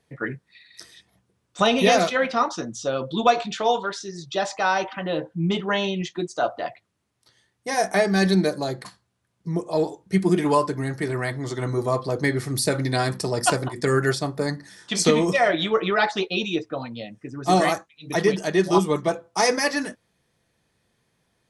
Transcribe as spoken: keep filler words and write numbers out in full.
agree. Playing against yeah. Jerry Thompson. So blue-white control versus Jeskai, kind of mid-range, good stuff deck. Yeah, I imagine that, like, people who did well at the Grand Prix, their rankings are going to move up, like maybe from seventy-ninth to like seventy-third or something. To, so, to be fair, you were you were actually eightieth going in because it was. A oh, Grand Prix in I did I did lose one, but I imagine